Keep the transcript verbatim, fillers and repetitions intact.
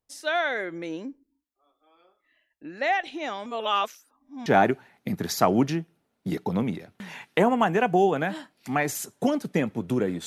serve me, let him off. Diário entre saúde e economia. É uma maneira boa, né? Mas quanto tempo dura isso?